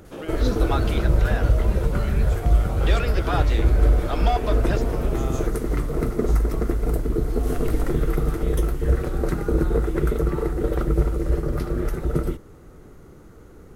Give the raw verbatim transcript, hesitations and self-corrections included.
This is the monkey had planned. During the party, a mob of peasants.